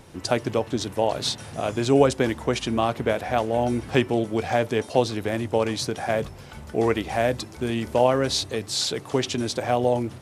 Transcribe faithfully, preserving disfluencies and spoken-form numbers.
Take the doctor's advice. Uh, there's always been a question mark about how long people would have their positive antibodies that had already had the virus. It's a question as to how long